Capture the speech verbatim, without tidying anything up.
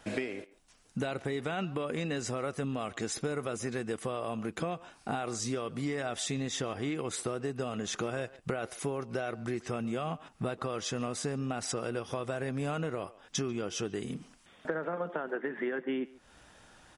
در پیوند با این اظهارات مارک اسپر وزیر دفاع آمریکا، ارزیابی افشین شاهی استاد دانشگاه برادفورد در بریتانیا و کارشناس مسائل خاورمیانه را جویا شده ایم. به نظر من تا اندازه زیادی